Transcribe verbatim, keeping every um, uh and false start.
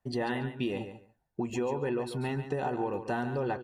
Ya en pie, huyó velozmente alborotando la